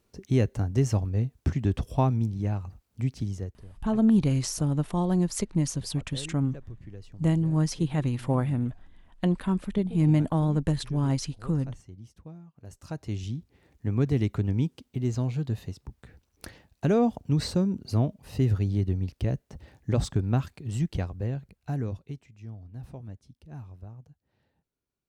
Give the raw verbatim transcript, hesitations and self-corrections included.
et atteint désormais plus de trois milliards d'utilisateurs. Palamedes saw the falling of sickness of Zoroastrum. Then was he heavy for him, and comforted him in all the best wise he could. L'histoire, la stratégie, le modèle économique et les enjeux de Facebook. Alors, nous sommes en février deux mille quatre, lorsque Mark Zuckerberg, alors étudiant en informatique à Harvard,